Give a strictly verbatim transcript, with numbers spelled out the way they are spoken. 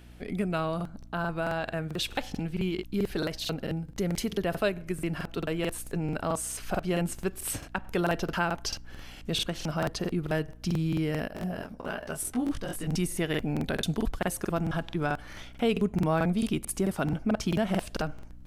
Genau, aber ähm, wir sprechen, wie ihr vielleicht schon in dem Titel der Folge gesehen habt oder jetzt in, aus Fabiens Witz abgeleitet habt. Wir sprechen heute über die, äh, oder das Buch, das den diesjährigen Deutschen Buchpreis gewonnen hat, über Hey, guten Morgen, wie geht's dir von Martina Hefter.